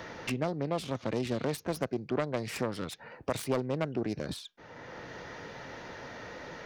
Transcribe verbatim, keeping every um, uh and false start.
Originalment es refereix a restes de pintura enganxoses, parcialment endurides.